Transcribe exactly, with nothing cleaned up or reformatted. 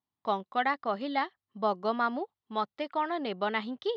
କଙ୍କଡ଼ା କହିଲା, ବଗମାମୁଁ, ମତେ କ'ଣ ନେବ ନାହିଁ କି?